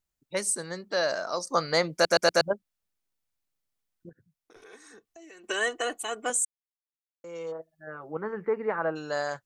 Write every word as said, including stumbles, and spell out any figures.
تحس ان انت اصلا نايم تلات ساعات بس. ايوه انت نايم ثلاث ساعات بس. إيه، ونازل تجري على ال